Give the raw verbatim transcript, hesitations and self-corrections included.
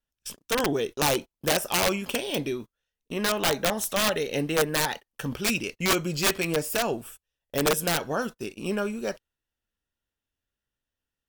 through it. Like, that's all you can do. You know, like, don't start it and then not complete it. You'll be gypping yourself, and it's not worth it. You know, you got